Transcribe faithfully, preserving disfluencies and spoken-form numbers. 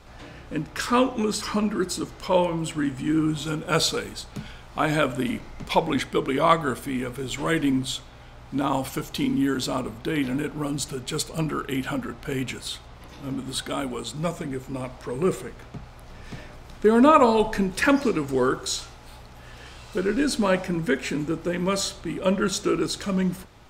and countless hundreds of poems, reviews, and essays. I have the published bibliography of his writings, now fifteen years out of date, and it runs to just under eight hundred pages. I mean, this guy was nothing if not prolific. They are not all contemplative works, but it is my conviction that they must be understood as coming